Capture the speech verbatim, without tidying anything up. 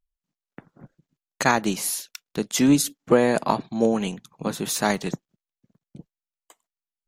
Kaddish, the Jewish prayer of mourning, was recited.